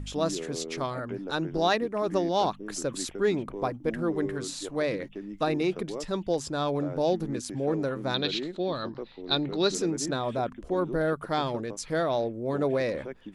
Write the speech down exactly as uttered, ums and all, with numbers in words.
lustrous charm, and blinded are the locks of spring by bitter winter's sway. Thy naked temples now in baldness mourn their vanished form, and glistens now that poor bare crown, its hair all worn away.